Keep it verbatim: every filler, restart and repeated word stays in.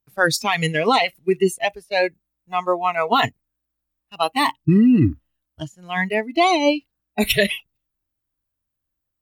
the first time in their life with this episode number one oh one. How about that? Mm. Lesson learned every day. Okay.